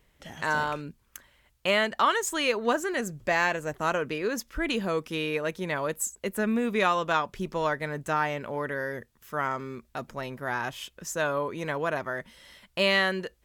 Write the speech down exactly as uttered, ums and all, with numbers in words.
Fantastic. Um, and honestly, it wasn't as bad as I thought it would be. It was pretty hokey. Like, you know, it's it's a movie all about people are going to die in order from a plane crash. So, you know, whatever. And